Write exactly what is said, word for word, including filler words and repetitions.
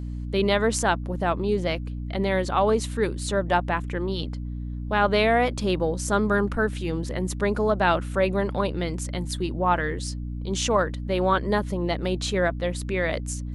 They never sup without music, and there is always fruit served up after meat. While they are at table, some burn perfumes and sprinkle about fragrant ointments and sweet waters. In short, they want nothing that may cheer up their spirits.